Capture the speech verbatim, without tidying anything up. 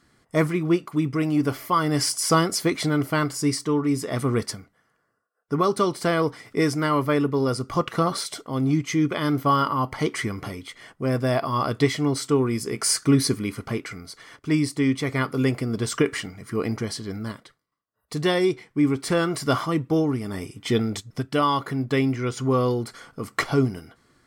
Every week we bring you the finest science fiction and fantasy stories ever written. The Well Told Tale is now available as a podcast on YouTube and via our Patreon page, where there are additional stories exclusively for patrons. Please do check out the link in the description if you're interested in that. Today we return to the Hyborian Age and the dark and dangerous world of Conan.